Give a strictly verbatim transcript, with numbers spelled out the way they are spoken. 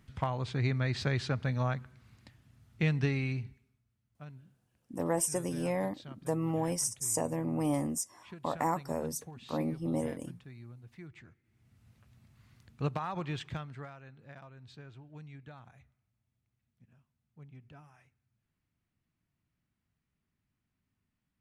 policy, he may say something like, in the The rest of the year, the moist southern winds or alcos bring humidity. To you in the future. But the Bible just comes right in, out and says, well, when you die, you know, when you die.